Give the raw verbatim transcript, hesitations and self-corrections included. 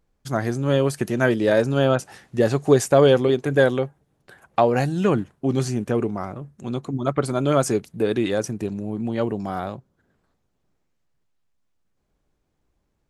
personajes nuevos que tienen habilidades nuevas, ya eso cuesta verlo y entenderlo. Ahora en LOL uno se siente abrumado. Uno como una persona nueva se debería sentir muy, muy abrumado.